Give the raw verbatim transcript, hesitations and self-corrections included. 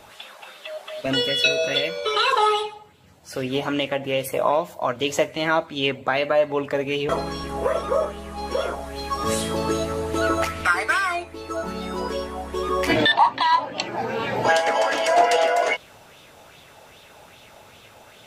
बंद कैसे होता है। सो so, ये हमने कर दिया इसे ऑफ और देख सकते हैं आप ये बाय बाय बोल करके ही हो बाय बाय।